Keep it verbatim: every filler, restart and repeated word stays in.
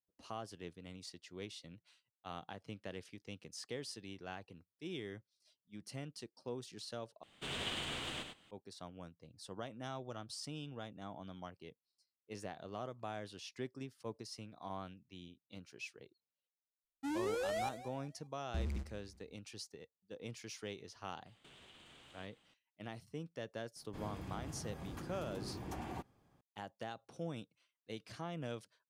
positive in any situation. Uh, I think that if you think in scarcity, lack, and fear, you tend to close yourself up, focus on one thing. So right now, what I'm seeing right now on the market is that a lot of buyers are strictly focusing on the interest rate. Oh, I'm not going to buy because the interest the interest rate is high, right? And I think that that's the wrong mindset, because at that point they kind of